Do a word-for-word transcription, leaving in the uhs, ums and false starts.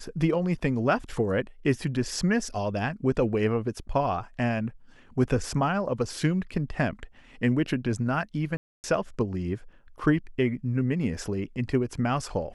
the only thing left for it is to dismiss all that with a wave of its paw, and, with a smile of assumed contempt, in which it does not even itself believe, creep ignominiously into its mouse-hole.